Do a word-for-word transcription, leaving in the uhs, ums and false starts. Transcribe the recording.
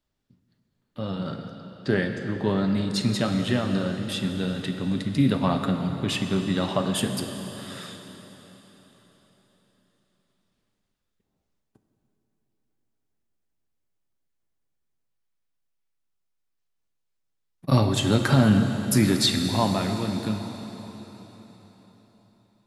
呃，对，如果你倾向于这样的旅行的这个目的地的话，可能会是一个比较好的选择。啊，我觉得看自己的情况吧。如果你更